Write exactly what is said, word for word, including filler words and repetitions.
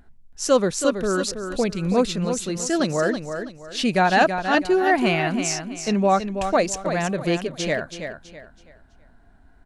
Silver Slippers, pointing motionlessly ceilingward, she got up onto her hands and walked twice around a vacant chair.